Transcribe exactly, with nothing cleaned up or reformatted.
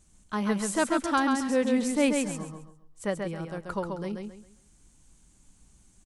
I have, I have several, several times heard you say so, said the other coldly.